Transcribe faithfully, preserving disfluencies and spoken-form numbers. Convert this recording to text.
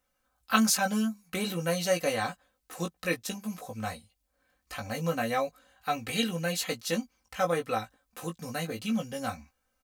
आं सानो बे लुनाय जायगाया भुट-प्रेतजों बुंफबनाय। थांनाय मोनायाव आं बे लुनाय साइटजों थाबायब्ला भुत नुनाय बायदि मोनदों आं।